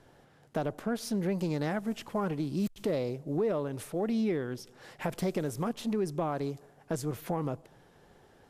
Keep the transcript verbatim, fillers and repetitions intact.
that a person drinking an average quantity each day will, in forty years, have taken as much into his body as would form a